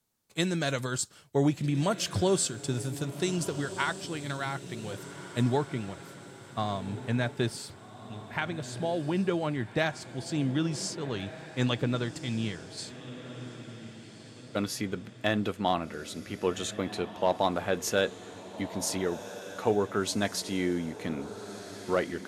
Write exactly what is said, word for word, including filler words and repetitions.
in the metaverse where we can be much closer to the, the things that we're actually interacting with and working with. Um, and that this having a small window on your desk will seem really silly in like another ten years. Going to see the end of monitors, and people are just going to plop on the headset. You can see your coworkers next to you. You can write your